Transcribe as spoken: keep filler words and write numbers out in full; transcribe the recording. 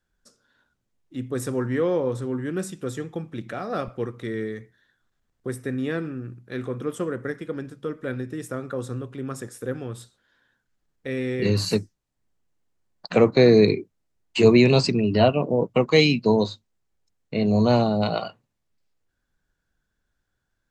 Y pues se volvió, se volvió una situación complicada porque pues tenían el control sobre prácticamente todo el planeta y estaban causando climas extremos. Eh, Ese, creo que yo vi una similar, o creo que hay dos, en una,